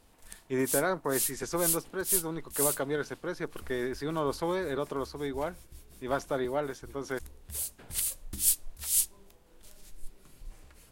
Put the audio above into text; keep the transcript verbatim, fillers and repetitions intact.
Y literal, pues si se suben dos precios, lo único que va a cambiar es el precio, porque si uno lo sube, el otro lo sube igual, y va a estar iguales, entonces...